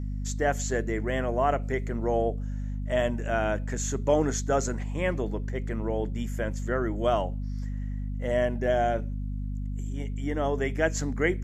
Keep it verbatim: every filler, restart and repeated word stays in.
Steph said they ran a lot of pick and roll, and because uh, Sabonis doesn't handle the pick and roll defense very well. And, uh, you, you know, they got some great